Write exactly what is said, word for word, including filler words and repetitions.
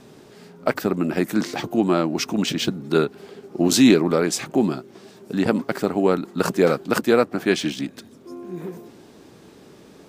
اكثر من هيكله الحكومه وشكون مش يشد وزير ولا رئيس حكومه، اللي هم اكثر هو الاختيارات، الاختيارات ما فيهاش جديد.